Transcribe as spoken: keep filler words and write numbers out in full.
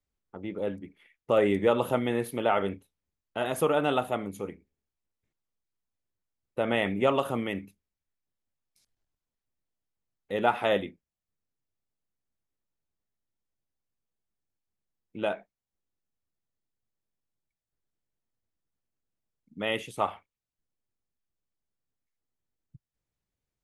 حبيب قلبي. طيب يلا خمن اسم لاعب انت. آه سوري، انا اللي اخمن، سوري. تمام، يلا خمنت. إيه، لا حالي. لا. ماشي صح.